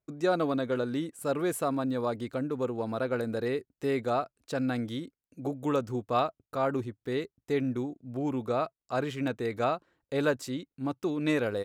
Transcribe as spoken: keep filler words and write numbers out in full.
ಉದ್ಯಾನವನಗಳಲ್ಲಿ ಸರ್ವೇಸಾಮಾನ್ಯವಾಗಿ ಕಂಡುಬರುವ ಮರಗಳೆಂದರೆ ತೇಗ, ಚನ್ನಂಗಿ, ಗುಗ್ಗುಳಧೂಪ, ಕಾಡುಹಿಪ್ಪೆ, ತೆಂಡು, ಬೂರುಗ, ಅರಿಶಿಣ ತೇಗ, ಎಲಚಿ ಮತ್ತು ನೇರಳೆ.